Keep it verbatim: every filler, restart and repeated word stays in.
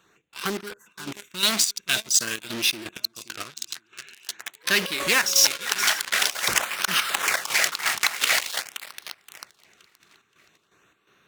hundredth and first episode of the Machine Efforts podcast. Thank you. Yes.